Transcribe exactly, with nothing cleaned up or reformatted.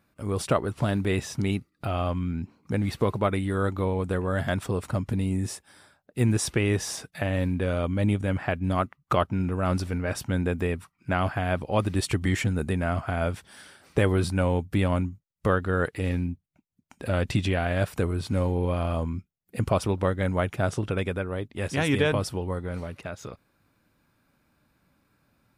We'll start with plant-based meat. Um, when we spoke about a year ago, there were a handful of companies in the space, and uh, many of them had not gotten the rounds of investment that they now have, or the distribution that they now have. There was no Beyond Burger in uh, T G I F. There was no um, Impossible Burger in White Castle. Did I get that right? Yes, yeah, it's you the did. Impossible Burger in White Castle.